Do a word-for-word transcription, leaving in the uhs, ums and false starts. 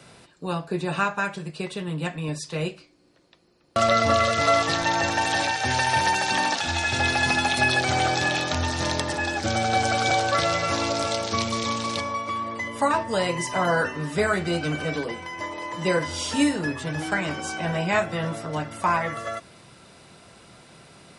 Well, could you hop out to the kitchen and get me a steak? Frog legs are very big in Italy. They're huge in France, and they have been for like five